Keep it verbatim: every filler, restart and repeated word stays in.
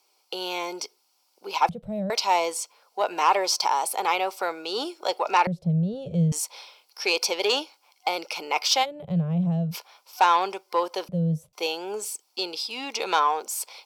And we have to prioritize what matters to us. And I know for me, like what matters to me is creativity and connection. And I have found both of those things in huge amounts